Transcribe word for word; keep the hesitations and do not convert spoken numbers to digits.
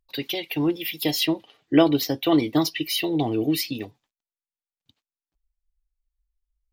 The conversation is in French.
apporte quelques modifications lors de sa tournée d'inspection dans le Roussillon.